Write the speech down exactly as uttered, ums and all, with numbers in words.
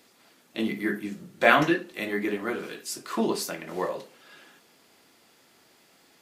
And you, you're, you've bound it and you're getting rid of it. It's the coolest thing in the world.